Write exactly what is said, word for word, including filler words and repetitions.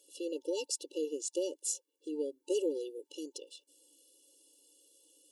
If he neglects to pay his debts, he will bitterly repent it.